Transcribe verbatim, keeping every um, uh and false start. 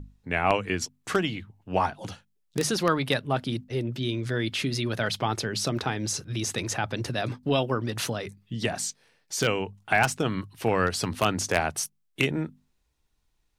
now is pretty wild. This is where we get lucky in being very choosy with our sponsors. Sometimes these things happen to them while we're mid-flight. Yes. So I asked them for some fun stats. In